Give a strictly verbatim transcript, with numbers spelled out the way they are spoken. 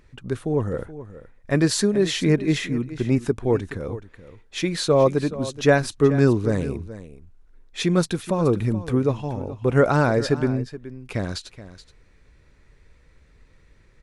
before her, and as soon as she had issued beneath the portico, she saw that it was Jasper Milvain. She must have followed him through the hall, but her eyes had been cast